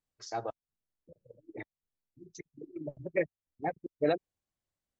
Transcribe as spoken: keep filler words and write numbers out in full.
صعبه. نفس الكلام على فكرة، نفس الكلام